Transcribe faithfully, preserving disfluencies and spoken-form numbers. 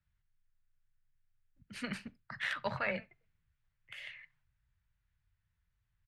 Ojo, eh,